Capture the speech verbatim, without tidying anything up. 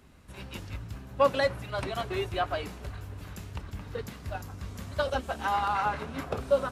fog lights zinaziona ndio hizi hapa hivi. two thousand uh